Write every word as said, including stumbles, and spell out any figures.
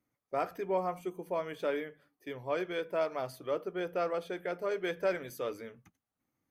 وقتی با هم شکوفا میشویم، تیم‌های بهتر، محصولات بهتر و شرکت‌های بهتری میسازیم.